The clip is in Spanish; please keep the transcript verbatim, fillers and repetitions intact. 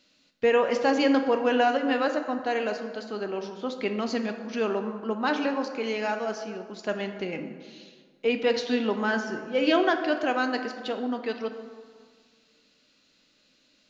Pero estás yendo por buen lado y me vas a contar el asunto esto de los rusos, que no se me ocurrió. Lo, lo más lejos que he llegado ha sido justamente Apex Twin, lo más... Y hay una que otra banda que escucha uno que otro